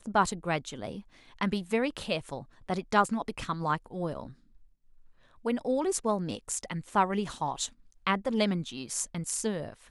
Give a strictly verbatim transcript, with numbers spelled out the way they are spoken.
the butter gradually and be very careful that it does not become like oil. When all is well mixed and thoroughly hot, add the lemon juice and serve.